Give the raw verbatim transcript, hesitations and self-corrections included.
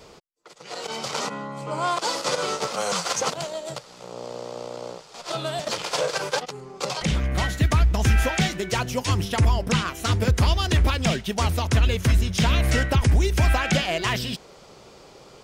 Quand je débarque dans une soirée, des gars du rhum, je en place. Un peu comme un épagnol qui voit sortir les fusils de chasse. Le tarbouille, faut sa gueule, la chiche.